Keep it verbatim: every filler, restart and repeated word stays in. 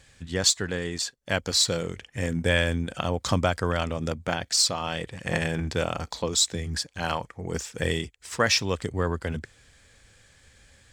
yesterday's episode, and then I will come back around on the back side and uh, close things out with a fresh look at where we're going to be.